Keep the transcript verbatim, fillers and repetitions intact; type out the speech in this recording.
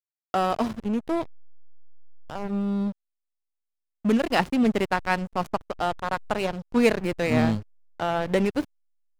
uh, oh ini tuh um, bener nggak sih menceritakan sosok uh, karakter yang queer gitu ya. hmm. uh, dan itu